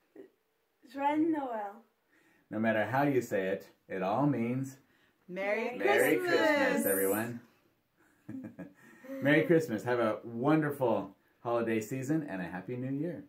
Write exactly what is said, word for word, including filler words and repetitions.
Joyeux Noel. No matter how you say it, it all means Merry, Merry Christmas. Christmas, everyone. Merry Christmas. Have a wonderful holiday season and a Happy New Year.